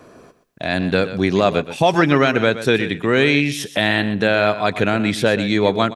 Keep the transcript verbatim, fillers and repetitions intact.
and uh, we love it. Hovering around about thirty degrees, and uh, I can only say to you, I won't